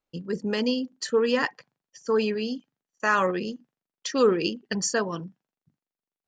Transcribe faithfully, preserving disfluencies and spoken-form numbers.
with many Tauriac, Thoieri, Thauri, Tuuri and so on.